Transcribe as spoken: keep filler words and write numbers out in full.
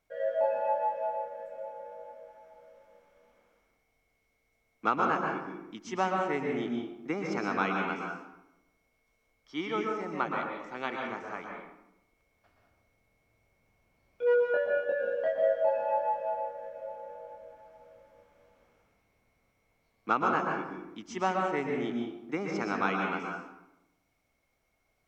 まもなくいちばん線に電車が参ります。黄色い線までお下がりください。まもなくいちばん線に電車が参ります。